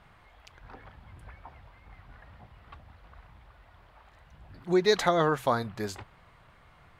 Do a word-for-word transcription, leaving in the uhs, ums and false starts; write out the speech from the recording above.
We did, however, find this